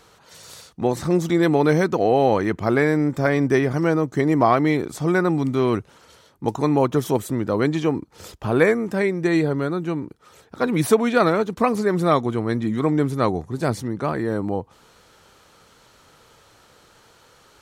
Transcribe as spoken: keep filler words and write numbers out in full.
뭐 상술이네 뭐네 해도 이 발렌타인데이 하면은 괜히 마음이 설레는 분들 뭐 그건 뭐 어쩔 수 없습니다. 왠지 좀 발렌타인데이 하면은 좀 약간 좀 있어 보이지 않아요? 좀 프랑스 냄새 나고 좀 왠지 유럽 냄새 나고 그렇지 않습니까? 예, 뭐